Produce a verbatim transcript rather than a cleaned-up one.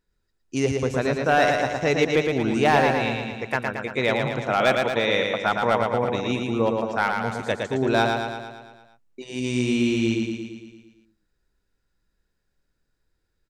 Y después salió esta, esta serie peculiar en, de Canal que queríamos empezar a ver porque pasaban programas como ridículos, pasaban música chula. Y...